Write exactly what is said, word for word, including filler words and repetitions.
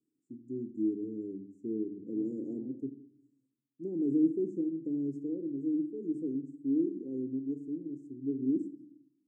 Que doideira, é, sério. É, é, é muito... Não, mas aí fechando então a história, mas aí foi isso. Aí a gente foi, aí eu não gostei uma segunda vez.